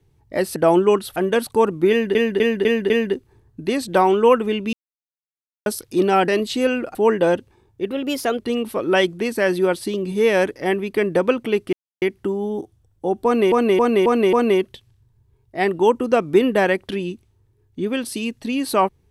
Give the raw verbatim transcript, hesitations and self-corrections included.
as downloads underscore build build build build build. This download will be in a potential folder. It will be something like this as you are seeing here, and we can double click it to open it, open it, open it, open it, open it and go to the bin directory. You will see three soft